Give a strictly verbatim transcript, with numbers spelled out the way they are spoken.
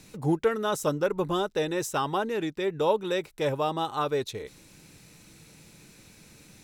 ઘૂંટણના સંદર્ભમાં તેને સામાન્ય રીતે 'ડોગલેગ' કહેવામાં આવે છે.